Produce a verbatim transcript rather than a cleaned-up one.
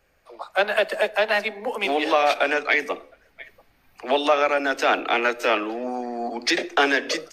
انا أت... انا هذه مؤمن والله بها. انا ايضا والله غير انا تان انا تان وجد انا جد